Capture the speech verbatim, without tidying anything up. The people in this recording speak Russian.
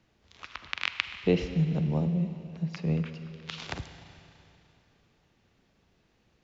песня на маме на свете.